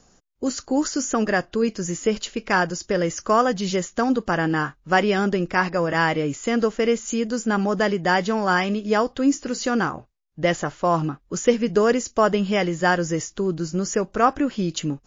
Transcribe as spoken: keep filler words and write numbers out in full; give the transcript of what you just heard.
Os cursos são gratuitos e certificados pela Escola de Gestão do Paraná, variando em carga horária e sendo oferecidos na modalidade online e autoinstrucional. Dessa forma, os servidores podem realizar os estudos no seu próprio ritmo,